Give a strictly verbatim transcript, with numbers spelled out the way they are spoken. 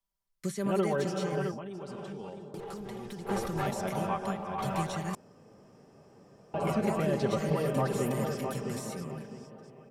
Possiamo vederci a cena. Il contenuto di questo manoscritto ti piacerà. Ti appassiona.